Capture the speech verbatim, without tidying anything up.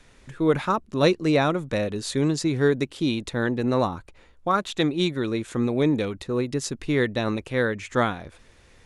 who had hopped lightly out of bed as soon as he heard the key turned in the lock, watched him eagerly from the window till he disappeared down the carriage drive.